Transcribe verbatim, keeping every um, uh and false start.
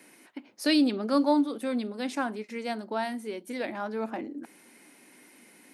哎，所以你们跟工作就是你们跟上级之间的关系基本上就是很